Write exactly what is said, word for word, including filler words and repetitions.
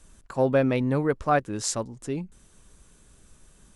Colbert made no reply to this subtlety.